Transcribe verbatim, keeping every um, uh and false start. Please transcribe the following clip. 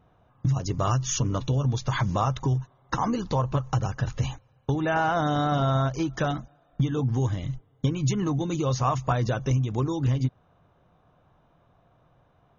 वाजिबात, सुन्नतों और मुस्तहब्बात को कामिल तौर पर अदा करते हैं। उलाइका, ये लोग वो हैं, यानी जिन लोगों में ये औसाफ पाए जाते हैं, ये वो लोग हैं